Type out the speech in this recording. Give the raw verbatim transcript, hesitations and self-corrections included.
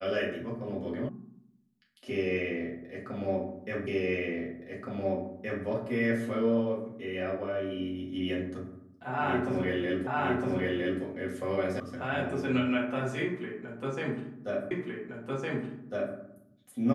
habla de tipos como Pokémon, que es como, es, que es como, es bosque, fuego, eh, agua y, y viento. Ah, Y como que entonces, el, el- y como que el, el, el fuego vence, o sea, ah, entonces como, no, no es tan simple, no es tan simple, o simple, no es tan simple. sea, no